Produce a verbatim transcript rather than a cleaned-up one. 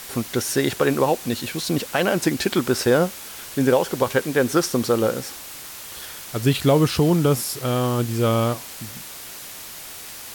Und das sehe ich bei denen überhaupt nicht. Ich wusste nicht einen einzigen Titel bisher, den sie rausgebracht hätten, der ein System-Seller ist. Also ich glaube schon, dass äh, dieser